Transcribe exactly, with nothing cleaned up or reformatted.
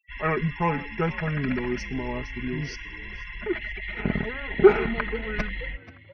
I don't, you probably, you guys probably didn't even know this from my last videos.